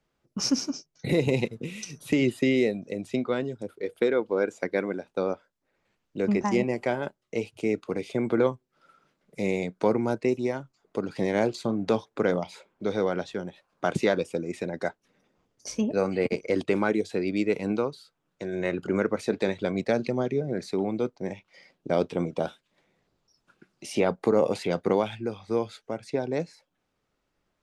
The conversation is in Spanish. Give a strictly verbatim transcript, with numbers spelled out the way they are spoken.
Sí, sí, en, en cinco años es- espero poder sacármelas todas. Lo que Vale. tiene acá es que, por ejemplo, eh, por materia, por lo general son dos pruebas, dos evaluaciones, parciales se le dicen acá, Sí. donde el temario se divide en dos. En el primer parcial tenés la mitad del temario, en el segundo tenés la otra mitad. Si, apro si aprobás los dos parciales,